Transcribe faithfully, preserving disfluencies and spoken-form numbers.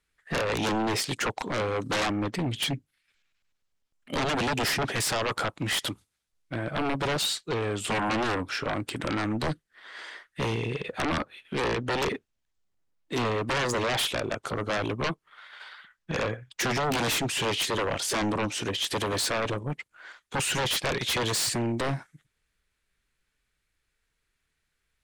e, yeni nesli çok e, beğenmediğim için onu bile düşünüp hesaba katmıştım. E, ama biraz e, zorlanıyorum şu anki dönemde. E, ama e, böyle e, biraz da yaşla alakalı galiba. E, çocuğun gelişim süreçleri var, sendrom süreçleri vesaire var. Bu süreçler içerisinde